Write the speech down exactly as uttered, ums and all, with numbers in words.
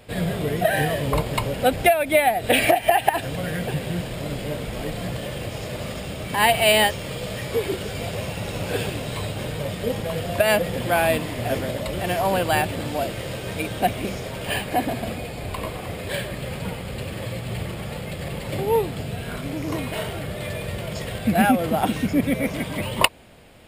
Let's go again. Hi, Aunt. Best ride ever. And it only lasted, what, eight seconds? That was awesome.